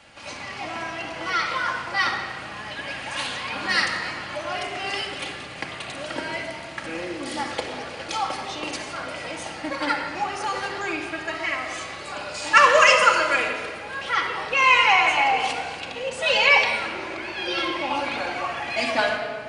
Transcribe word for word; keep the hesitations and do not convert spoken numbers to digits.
What is on the roof of the house? Oh, what is on the roof? Cat. Yeah! Can you see it? It's gone.